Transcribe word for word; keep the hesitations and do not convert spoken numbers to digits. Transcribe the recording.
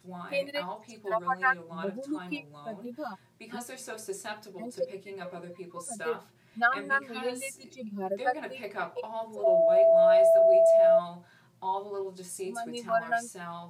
flying out, people really need a lot of time alone because they're so susceptible to picking up other people's stuff. And because they're going to pick up all the little white lies that we tell, all the little deceits we tell ourselves.